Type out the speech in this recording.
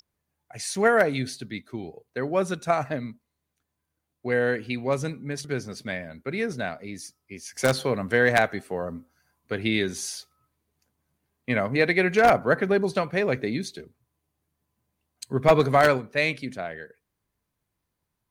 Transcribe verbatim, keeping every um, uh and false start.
I swear I used to be cool. There was a time where he wasn't Mister Businessman, but he is now. He's he's successful, and I'm very happy for him. But he is, you know, he had to get a job. Record labels don't pay like they used to. Republic of Ireland, thank you, Tiger.